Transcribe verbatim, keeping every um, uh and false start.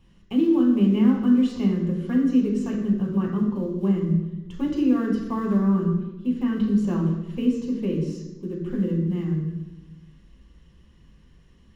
Anyone may now understand the frenzied excitement of my uncle when, twenty yards farther on, he found himself face to face with a primitive man.